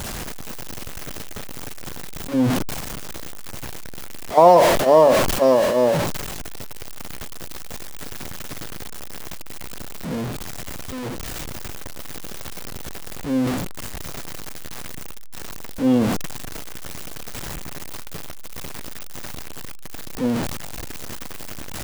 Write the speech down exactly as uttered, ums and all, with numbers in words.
مم. اه اه اه اه مم. مم. مم. مم.